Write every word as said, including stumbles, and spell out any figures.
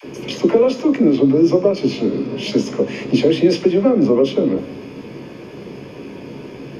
Sztuka na sztuki, no, żeby zobaczyć wszystko. I czegoś się nie spodziewamy, zobaczymy.